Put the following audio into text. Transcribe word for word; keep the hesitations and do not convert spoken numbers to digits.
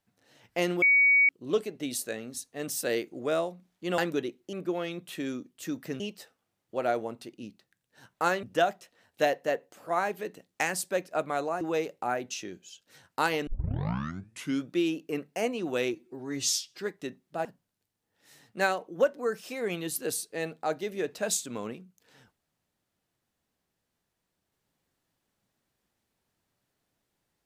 And when you look at these things and say, well, you know, I'm going to, I'm going to, to eat what I want to eat. I conduct that, that private aspect of my life the way I choose. I am to be in any way restricted by it. Now, what we're hearing is this, and I'll give you a testimony.